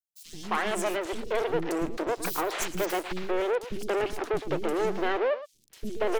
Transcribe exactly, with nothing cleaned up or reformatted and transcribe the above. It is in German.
Weil, wenn er sich irgendeinem Druck ausgesetzt fühlt, der möchte auch nicht bedroht werden, der will